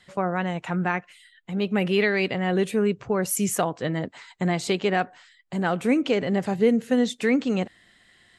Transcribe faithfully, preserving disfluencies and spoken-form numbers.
before I run and I come back, I make my Gatorade and I literally pour sea salt in it and I shake it up and I'll drink it. And if I didn't finish drinking it,